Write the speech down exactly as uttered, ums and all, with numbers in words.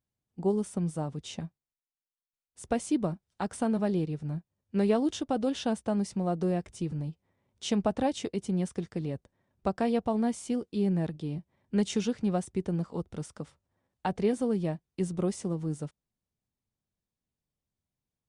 Голосом завуча. Спасибо, Оксана Валерьевна, но я лучше подольше останусь молодой и активной, чем потрачу эти несколько лет, пока я полна сил и энергии, на чужих невоспитанных отпрысков. Отрезала я и сбросила вызов.